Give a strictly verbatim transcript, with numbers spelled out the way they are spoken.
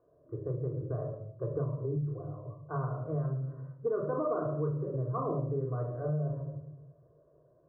to say things that, that don't age well. Uh, and, you know, some of us were sitting at home being like, uh,